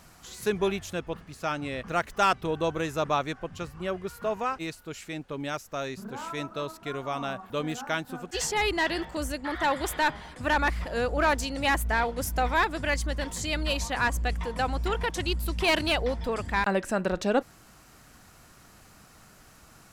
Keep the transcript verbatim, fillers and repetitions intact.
Symboliczne podpisanie traktatu o dobrej zabawie podczas Dni Augustowa. Jest to święto miasta, jest to święto skierowane do mieszkańców. Dzisiaj na rynku Zygmunta Augusta w ramach urodzin miasta Augustowa wybraliśmy ten przyjemniejszy aspekt domu Turka, czyli cukiernię u Turka. Aleksandra Czerop.